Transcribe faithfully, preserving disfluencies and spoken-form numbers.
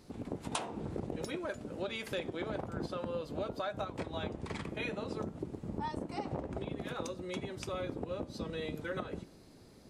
And we went, what do you think? We went through some of those whoops. I thought were like, hey, those are... That's good. Medium, yeah, those medium-sized whoops. I mean, they're not